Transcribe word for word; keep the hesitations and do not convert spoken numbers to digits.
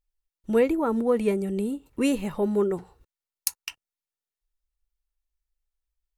Mweri wa Muoria nyoni wi heho muno.